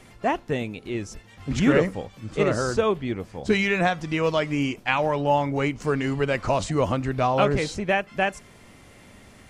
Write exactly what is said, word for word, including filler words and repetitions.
That thing is it's beautiful. It is heard. so beautiful. So you didn't have to deal with like the hour-long wait for an Uber that costs you one hundred dollars? Okay, see, that that's